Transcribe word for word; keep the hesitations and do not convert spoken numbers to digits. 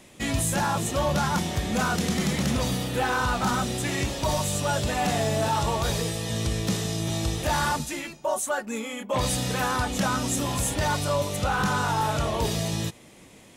sa znova nadýchnuť. Dávam ti posledné ahoj, dám ti posledný bosk, kráčam so sňatou tvárou.